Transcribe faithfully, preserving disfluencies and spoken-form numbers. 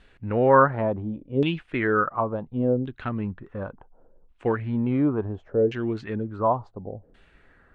nor had he any fear of an end coming to it, for he knew that his treasure was inexhaustible.